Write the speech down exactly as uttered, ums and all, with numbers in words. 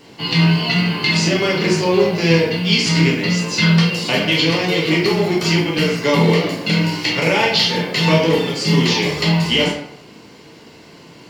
Вся моя пресловутая искренность от нежелания придумывать темы для разговора. Раньше, в подобных случаях, я...